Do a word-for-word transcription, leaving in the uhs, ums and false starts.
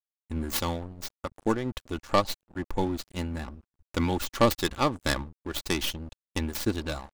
in the zones according to the trust reposed in them. The most trusted of them were stationed in the citadel.